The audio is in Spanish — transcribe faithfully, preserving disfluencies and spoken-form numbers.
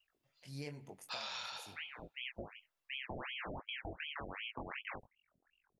Tiempo que estábamos así.